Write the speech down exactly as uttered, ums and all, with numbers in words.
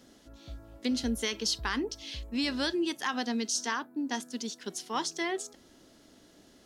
Bin schon sehr gespannt. Wir würden jetzt aber damit starten, dass du dich kurz vorstellst.